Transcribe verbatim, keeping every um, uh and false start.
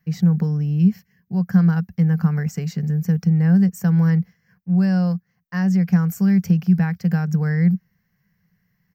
foundational belief will come up in the conversations. And so to know that someone will, as your counselor, take you back to God's word